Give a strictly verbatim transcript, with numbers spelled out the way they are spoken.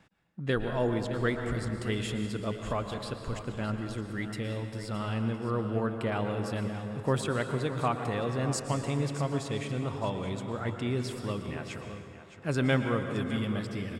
There were always great presentations about projects that pushed the boundaries of retail, design, there were award galas, and of course the requisite cocktails and spontaneous conversation in the hallways where ideas flowed naturally. As a member of the V M S D